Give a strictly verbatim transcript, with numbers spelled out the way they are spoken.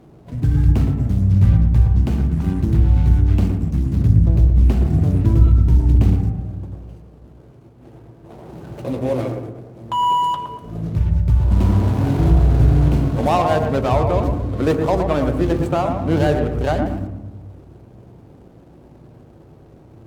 Van de voorhouden. Normaal rijden we met de auto, we liggen altijd al in de file gestaan, nu rijden we met de trein.